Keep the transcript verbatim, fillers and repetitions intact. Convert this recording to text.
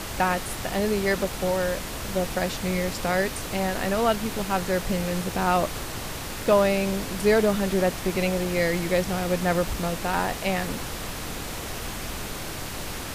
that's the end of the year before the fresh new year starts, and I know a lot of people have their opinions about going zero to one hundred at the beginning of the year. You guys know I would never promote that, and